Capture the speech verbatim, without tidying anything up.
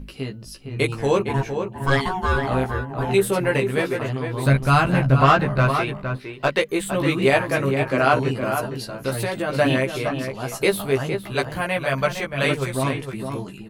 kids. एक ਹੋਰ however ਉੱਨੀ ਸੌ ਨੜਿਨਵੇਂ ਵਿੱਚ ਸਰਕਾਰ ਨੇ ਦਬਾ ਦਿੱਤਾ ਸੀ ਅਤੇ ਇਸ ਨੂੰ ਵੀ ਗੈਰ ਕਾਨੂੰਨੀ ਕਰਾਰ ਦਿੱਤਾ। ਦੱਸਿਆ ਜਾਂਦਾ ਹੈ ਕਿ ਇਸ ਵਿੱਚ ਲੱਖਾਂ ਨੇ ਮੈਂਬਰਸ਼ਿਪ ਲਈ ਹੋਈ ਸੀ।